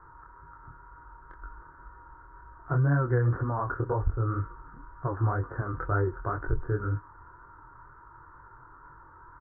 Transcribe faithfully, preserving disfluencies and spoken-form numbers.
I'm now going to mark the bottom of my template by putting